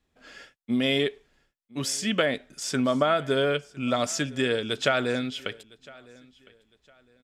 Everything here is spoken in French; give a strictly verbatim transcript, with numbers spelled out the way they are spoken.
Mais aussi, ben, c'est le moment de lancer le, le challenge. Fait que